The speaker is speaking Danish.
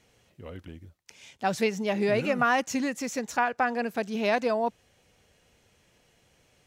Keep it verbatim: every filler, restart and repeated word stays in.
i øjeblikket. Lars Svendsen, jeg hører ja. ikke meget tillid til centralbankerne fra de herrer derovre.